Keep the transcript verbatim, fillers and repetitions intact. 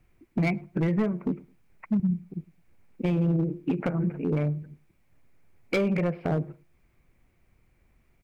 né? Por exemplo. E, e pronto, e é, é engraçado.